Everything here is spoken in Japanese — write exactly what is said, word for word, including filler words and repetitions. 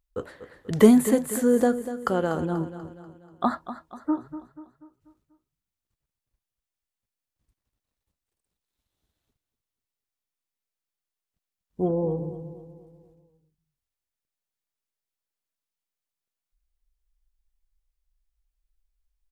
伝説だからなんか、あ、あ、あ、おお。